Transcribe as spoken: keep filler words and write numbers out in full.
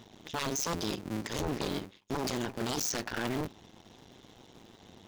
Trail City, Greenville, Indianapolis, Sacramento.